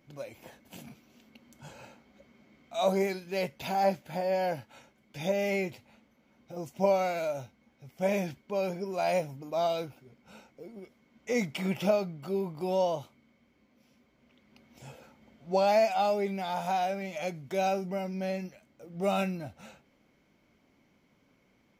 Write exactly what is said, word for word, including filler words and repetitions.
Baik. Okay, the taxpayer paid for a Facebook Live blog. It could tell Google, why are we not having a government-run